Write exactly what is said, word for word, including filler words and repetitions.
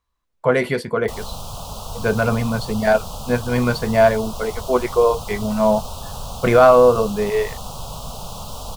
colegios y colegios. Entonces no es lo mismo enseñar, no es lo mismo enseñar en un colegio público que en uno privado donde